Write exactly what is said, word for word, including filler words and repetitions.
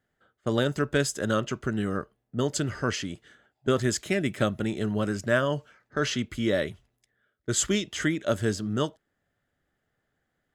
Philanthropist and entrepreneur Milton Hershey built his candy company in what is now Hershey, P A. The sweet treat of his milk